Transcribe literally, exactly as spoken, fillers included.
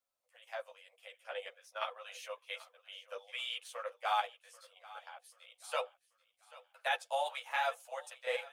pretty heavily, and Cade Cunningham is not really showcasing to be the lead sort of guy this team perhaps needs. So that's all we have for today.